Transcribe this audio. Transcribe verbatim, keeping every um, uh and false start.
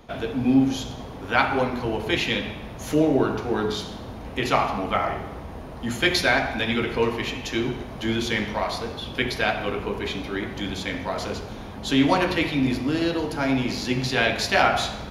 that moves that one coefficient forward towards its optimal value. You fix that, and then you go to coefficient two, do the same process. Fix that, go to coefficient three, do the same process. So you wind up taking these little tiny zigzag steps